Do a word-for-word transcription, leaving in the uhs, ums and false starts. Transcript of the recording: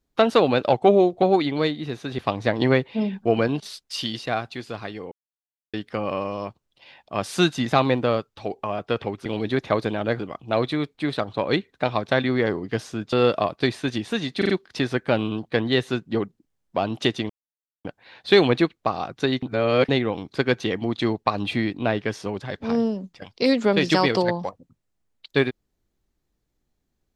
但是我们哦过后过后因为一些事情方向，因为嗯我们旗下就是还有一个呃市级上面的投呃的投资，我们就调整了那个嘛，然后就就想说，诶，刚好在六月有一个市级，呃对市级市级就就其实跟跟夜市有蛮接近的，所以我们就把这一个内容这个节目就搬去那一个时候才拍，嗯，这样，因为人比所以就没有再较多。管。对对